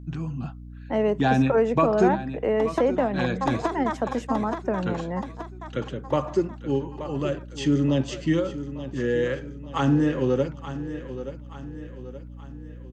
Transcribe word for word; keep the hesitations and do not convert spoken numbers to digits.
de onunla. Evet, yani psikolojik baktın, olarak yani, e, baktın, şey de önemli, evet, evet. değil mi? Çatışmamak da önemli. Tabii tabii. Baktın o olay çığırından çıkıyor. Ee, anne olarak, anne olarak, anne olarak, anne olarak